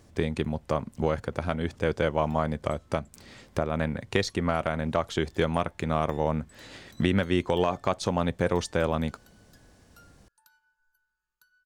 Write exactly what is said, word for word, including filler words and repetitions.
mainittiinkin, mutta voi ehkä tähän yhteyteen vaan mainita, että tällainen keskimääräinen D A X-yhtiön markkina-arvo on viime viikolla katsomani perusteella niin